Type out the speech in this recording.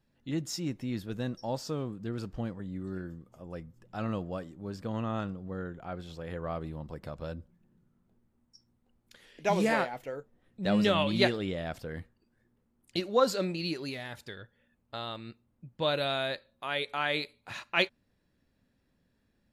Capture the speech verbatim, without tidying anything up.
You did Sea of Thieves, but then also there was a point where you were uh, like, I don't know what was going on, where I was just like, hey, Robbie, you want to play Cuphead? That was yeah. right after. That was no, immediately yeah. after. It was immediately after. Um, but uh, I, I, I...